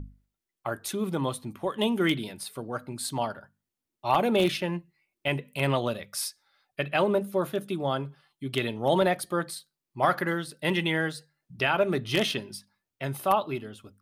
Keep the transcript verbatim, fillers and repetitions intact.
are two of the most important ingredients for working smarter: automation and analytics. At Element four fifty-one, you get enrollment experts, marketers, engineers, data magicians, and thought leaders with